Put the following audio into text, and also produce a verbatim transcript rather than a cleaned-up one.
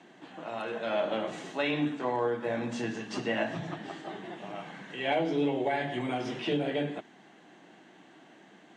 uh, uh, flamethrower them to, to death. Uh, yeah, I was a little wacky when I was a kid. I got